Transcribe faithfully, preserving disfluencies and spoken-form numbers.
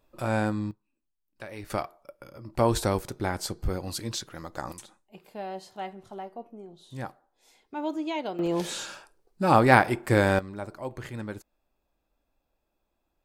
um, daar even een post over te plaatsen op uh, ons Instagram-account. Ik uh, schrijf hem gelijk op, Niels. Ja. Maar wat doe jij dan, Niels? Nou ja, ik uh, laat ik ook beginnen met het